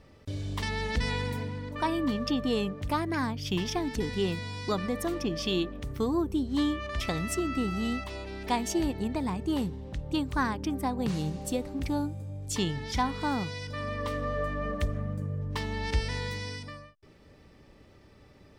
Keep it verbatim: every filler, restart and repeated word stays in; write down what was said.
欢迎您致电戛纳时尚酒店，我们的宗旨是服务第一，诚信第一。感谢您的来电，电话正在为您接通中，请稍后。